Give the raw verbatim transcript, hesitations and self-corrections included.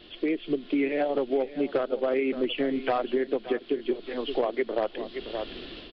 Space मिलती है और वो अपनी कार्रवाई, मिशन, टारगेट, ऑब्जेक्टिव जो है उसको आगे बढ़ाते हैं।